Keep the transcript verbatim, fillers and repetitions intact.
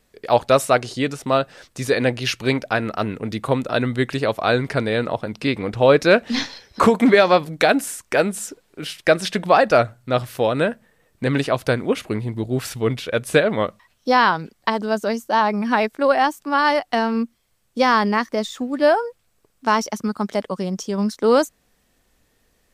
auch das sage ich jedes Mal, diese Energie springt einen an und die kommt einem wirklich auf allen Kanälen auch entgegen. Und heute gucken wir aber ganz, ganz, ganzes Stück weiter nach vorne, nämlich auf deinen ursprünglichen Berufswunsch. Erzähl mal. Ja, also was soll ich sagen? Hi Flo erstmal. Ähm, ja, nach der Schule war ich erstmal komplett orientierungslos.